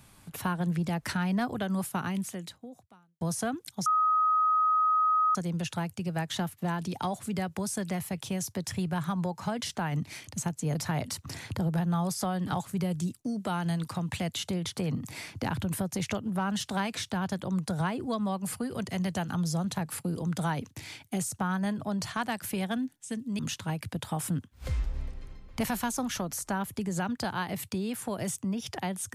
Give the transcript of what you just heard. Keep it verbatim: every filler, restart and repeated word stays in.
fahren wieder keine oder nur vereinzelt Hochbahnbusse. Außerdem bestreikt die Gewerkschaft Verdi auch wieder Busse der Verkehrsbetriebe Hamburg-Holstein. Das hat sie erteilt. Darüber hinaus sollen auch wieder die U-Bahnen komplett stillstehen. Der achtundvierzig-Stunden-Warnstreik startet um drei Uhr morgen früh und endet dann am Sonntag früh um drei. S-Bahnen und Hadak-Fähren sind nicht im Streik betroffen. Der Verfassungsschutz darf die gesamte AfD vorerst nicht als